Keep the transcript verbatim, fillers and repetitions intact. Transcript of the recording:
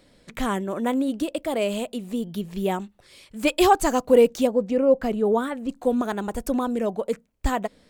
kano na ningĩ ĩkarehe ithingithia. Thĩ ĩhotaga kũrĩkia gũthiũrũrũka riũa thikũ magana matatũ ma mĩrongo ĩtandatũ